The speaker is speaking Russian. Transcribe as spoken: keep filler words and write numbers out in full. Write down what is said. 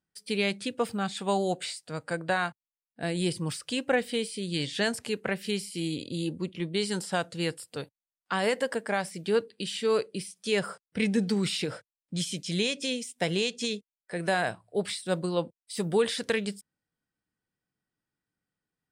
стереотипов нашего общества, когда есть мужские профессии, есть женские профессии, и будь любезен, соответствуй. А это как раз идет еще из тех предыдущих десятилетий, столетий, когда общество было все больше традиционно.